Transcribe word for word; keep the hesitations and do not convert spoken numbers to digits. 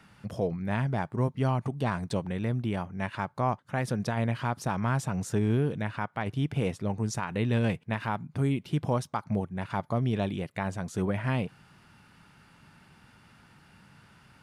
ผมนะแบบรวบยอดทุกอย่างจบในเล่มเดียวนะครับก็ใครสนใจนะครับสามารถสั่งซื้อนะครับไปที่เพจลงทุนศาสตร์ได้เลยนะครับที่ที่โพสต์ปักหมุดนะครับก็มีรายละเอียดการสั่งซื้อไว้ให้